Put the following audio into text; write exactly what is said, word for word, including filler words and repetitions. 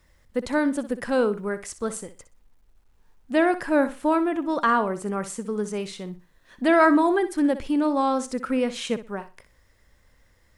The terms of the code were explicit. There occur formidable hours in our civilization. There are moments when the penal laws decree a shipwreck.